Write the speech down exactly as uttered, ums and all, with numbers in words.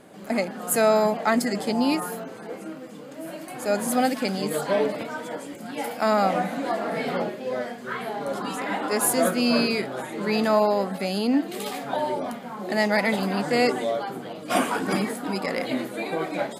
Okay, so onto the kidneys. So this is one of the kidneys. Um, this is the renal vein, and then right underneath it, let me, let me get it.